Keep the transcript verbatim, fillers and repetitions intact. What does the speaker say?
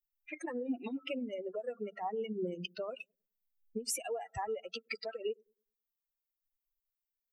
فكرة ممكن نجرب نتعلم جيتار. نفسي قوي اتعلم اجيب جيتار الكتريك